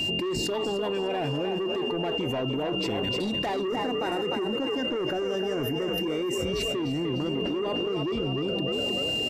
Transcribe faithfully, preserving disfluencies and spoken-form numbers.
Porque só com uma memória RAM eu vou ter como ativar o Dual Channel. E tá aí outra parada que eu nunca tinha colocado na minha vida, que é esse espelhinho, mano. Eu apanhei muito.